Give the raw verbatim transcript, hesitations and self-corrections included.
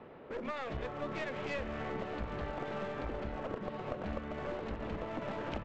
Mom, let's go get him, kid.